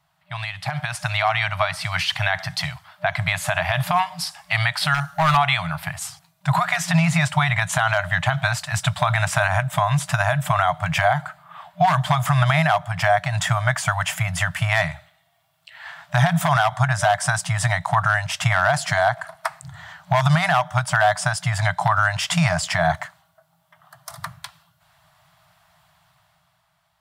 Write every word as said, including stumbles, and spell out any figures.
You'll need a Tempest and the audio device you wish to connect it to. That could be a set of headphones, a mixer, or an audio interface. The quickest and easiest way to get sound out of your Tempest is to plug in a set of headphones to the headphone output jack, or plug from the main output jack into a mixer which feeds your P A. The headphone output is accessed using a quarter inch T R S jack, while the main outputs are accessed using a quarter inch T S jack.